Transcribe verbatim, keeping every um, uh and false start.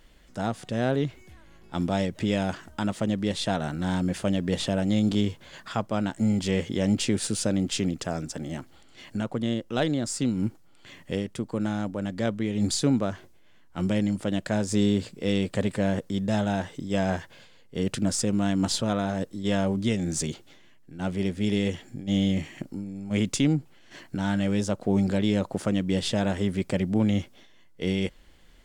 Taafu tayari ambaye pia anafanya biashara na amefanya biashara nyingi hapa na nje ya nchi, hususan nchini Tanzania. Na kwenye line ya simu e, tuko na Bwana Gabriel Msumba ambaye ni mfanyakazi e, katika idara ya e, tunasema masuala ya ujenzi, na vile vile ni mhitimu na anaweza kuingalia kufanya biashara hivi karibuni. E,